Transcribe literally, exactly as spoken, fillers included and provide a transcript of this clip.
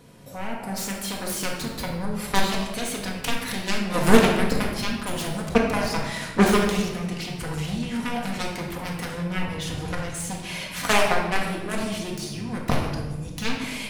Croyant consentir aussi à toute nos fragilités, c'est un quatrième volet d'entretien que je vous propose aujourd'hui dans Des clés pour vivre, avec pour intervenir, et je vous remercie, frère Marie-Olivier Guillou, père dominicain,